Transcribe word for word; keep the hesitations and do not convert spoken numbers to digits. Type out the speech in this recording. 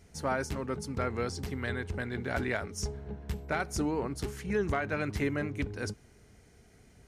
Verhaltensweisen oder zum Diversity Management in der Allianz. Dazu und zu vielen weiteren Themen gibt es